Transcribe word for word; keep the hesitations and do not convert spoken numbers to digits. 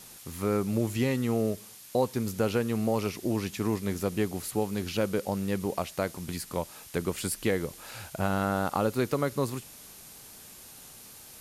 w mówieniu o tym zdarzeniu możesz użyć różnych zabiegów słownych, żeby on nie był aż tak blisko tego wszystkiego. E, ale tutaj Tomek, no zwróć